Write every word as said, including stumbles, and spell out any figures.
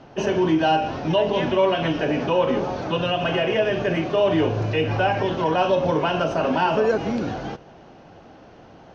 de seguridad no controlan el territorio, donde la mayoría del territorio está controlado por bandas armadas.